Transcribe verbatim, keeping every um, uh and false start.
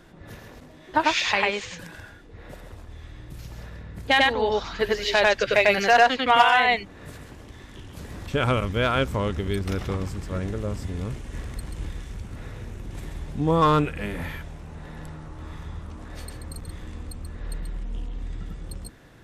Ach, scheiße. Ja, du, Sicherheitsgefängnis, lass mich mal rein. Ja, das wäre einfacher gewesen, hätte das uns reingelassen, ne? Mann, ey.